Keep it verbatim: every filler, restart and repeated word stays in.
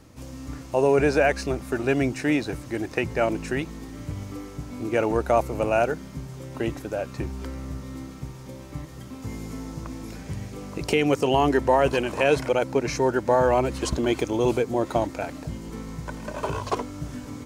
Although it is excellent for limbing trees if you're going to take down a tree. You got to work off of a ladder. Great for that too. It came with a longer bar than it has, but I put a shorter bar on it just to make it a little bit more compact.